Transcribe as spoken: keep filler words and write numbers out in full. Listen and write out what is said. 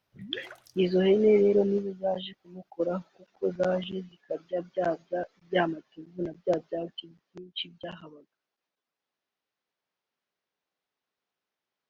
Izo hene rero nizo zaje kumukoraho kuko zaje zikarya ya matovu na bya byatsi byinshi byahabaga